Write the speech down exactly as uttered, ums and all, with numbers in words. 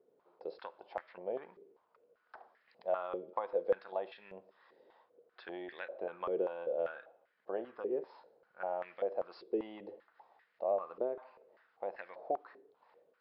to stop the truck from moving. Uh, both have ventilation to let the motor uh, breathe, I guess. Um, both have a speed dial at the back. Both have a hook